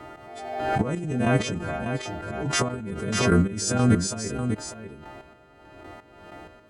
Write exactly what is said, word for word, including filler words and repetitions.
Writing an action pack, action pack, plotting adventure may sound exciting.